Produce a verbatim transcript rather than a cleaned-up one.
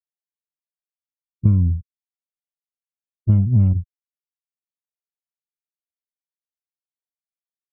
음. 음음.